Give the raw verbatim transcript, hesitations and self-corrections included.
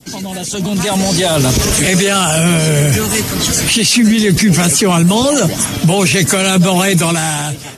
Pendant la Seconde Guerre mondiale, eh bien, euh, j'ai subi l'occupation allemande. Bon, j'ai collaboré dans la